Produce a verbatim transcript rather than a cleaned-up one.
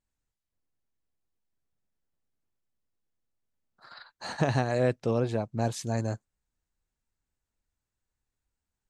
Evet, doğru cevap. Mersin, aynen.